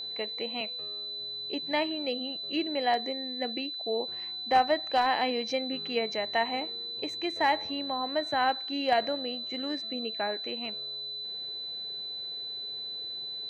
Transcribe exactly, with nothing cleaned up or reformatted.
करते हैं। इतना ही नहीं, ईद मिलादुन नबी को दावत का आयोजन भी किया जाता है। इसके साथ ही मोहम्मद साहब की यादों में जुलूस भी निकालते हैं।